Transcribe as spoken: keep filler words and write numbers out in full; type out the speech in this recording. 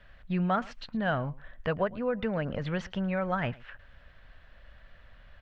You must know that what you are doing is risking your life.